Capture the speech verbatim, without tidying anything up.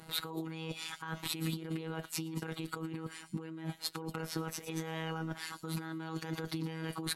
Evropskou unii a při výrobě vakcín proti covidu budeme spolupracovat s Izraelem, oznámil tento týden rakouský